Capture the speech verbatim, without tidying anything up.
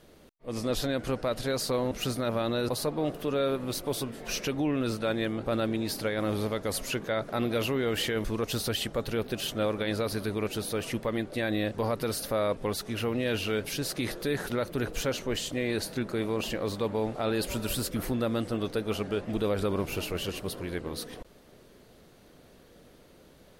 Odznaczenia Pro Patria są przyznawane osobom, które w sposób szczególny, zdaniem pana ministra Jana Józefa Kasprzyka, angażują się w uroczystości patriotyczne, organizację tych uroczystości, upamiętnianie bohaterstwa polskich żołnierzy, wszystkich tych, dla których przeszłość nie jest tylko i wyłącznie ozdobą, ale jest przede wszystkim fundamentem do tego, żeby budować dobrą przyszłość Rzeczypospolitej Polskiej.